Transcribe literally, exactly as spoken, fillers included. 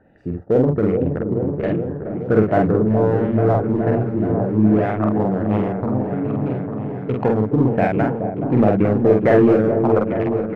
sistema que le es pero tal vez no, no la utilidad o como utilizarla y más bien porque hay